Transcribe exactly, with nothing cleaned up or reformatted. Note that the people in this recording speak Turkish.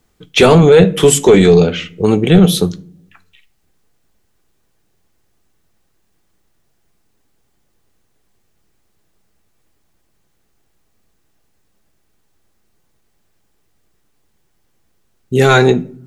Cam ve tuz koyuyorlar. Onu biliyor musun? Yani